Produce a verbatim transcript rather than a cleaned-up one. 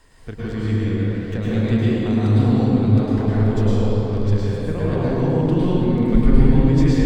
per così dire, chiaramente lì la mano non tanto però ho potuto, perché avevo invece